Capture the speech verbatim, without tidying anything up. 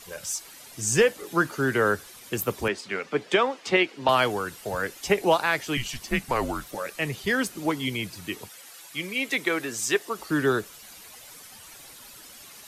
this. ZipRecruiter is the place to do it. But don't take my word for it. Take, well, actually, you should take my word for it. And here's what you need to do. You need to go to ZipRecruiter